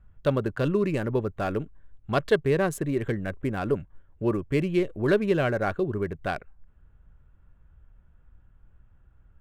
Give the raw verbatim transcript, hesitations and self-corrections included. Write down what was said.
தமது கல்லூரி அனுபவத்தாலும் மற்ற பேராசிரியர்கள் நட்பினாலும் ஒரு பெரிய உளவியலாளராக உருவெடுத்தார்.